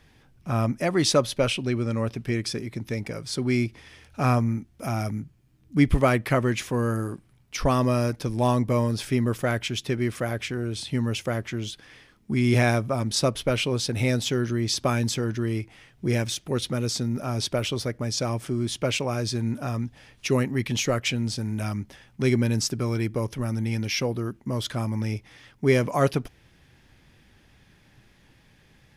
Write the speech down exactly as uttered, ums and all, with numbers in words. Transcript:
um, every subspecialty within orthopedics that you can think of. So we um, um, we provide coverage for trauma to long bones, femur fractures, tibia fractures, humerus fractures. We have um, subspecialists in hand surgery, spine surgery. We have sports medicine uh, specialists like myself who specialize in um, joint reconstructions and um, ligament instability, both around the knee and the shoulder most commonly. We have arthroplasty.